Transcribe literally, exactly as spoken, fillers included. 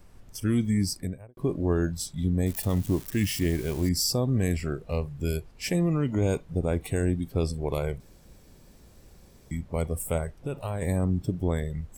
Through these inadequate words, you may come to appreciate at least some measure of the shame and regret that I carry because of what I have by the fact that I am to blame